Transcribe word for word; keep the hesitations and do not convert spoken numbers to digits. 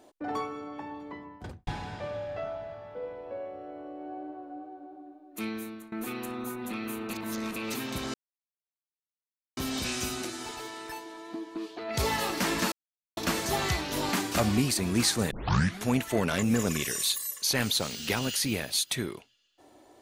Amazingly slim, zero point four nine millimeters, Samsung Galaxy S two.